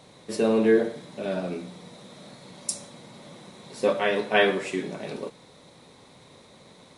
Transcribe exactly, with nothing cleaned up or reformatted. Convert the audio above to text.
cylinder. Um, so I, I overshoot nine a little.